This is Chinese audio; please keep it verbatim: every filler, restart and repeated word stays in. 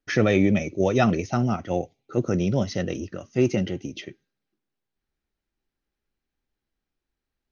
是位于美国亚利桑那州可可尼诺县的一个非建制地区。